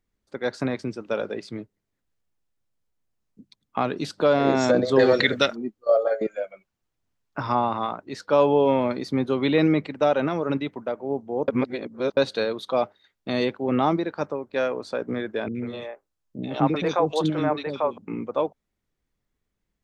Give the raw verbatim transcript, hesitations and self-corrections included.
तक action action चलता रहता है इसमें। और इसका जो किरदार, हाँ हाँ, इसका वो इसमें जो विलेन में किरदार है ना वो रणदीप हुड्डा को, वो बहुत बेस्ट है उसका। एक वो नाम भी रखा था, वो क्या, वो शायद मेरे ध्यान में है, आपने देखा पोस्टर में, आप देखा, बताओ।